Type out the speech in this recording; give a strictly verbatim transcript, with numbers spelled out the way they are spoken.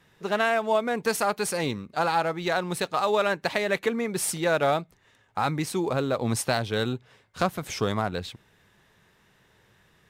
غناية مؤمن تسعة وتسعين العربية الموسيقى. أولا تحية لكل مين بالسيارة عم بيسوق هلأ ومستعجل، خفف شوي معلش.